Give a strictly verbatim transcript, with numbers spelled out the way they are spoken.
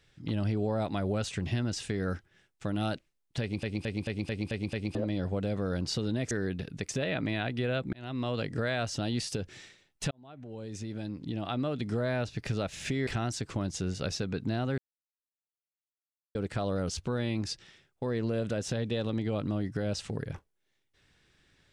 you know, he wore out my Western Hemisphere for not taking, taking, taking, taking, taking, taking, taking from me or whatever. And so the next, the next day, I mean, I get up, man, I mow that grass, and I used to tell my boys even, you know, I mowed the grass because I fear consequences. I said, but now they're go to Colorado Springs where he lived. I'd say, hey, Dad, let me go out and mow your grass for you.